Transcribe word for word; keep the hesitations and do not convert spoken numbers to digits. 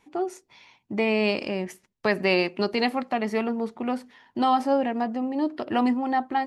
de, eh, pues de no tiene fortalecidos los músculos, no vas a durar más de un minuto. Lo mismo una plancha.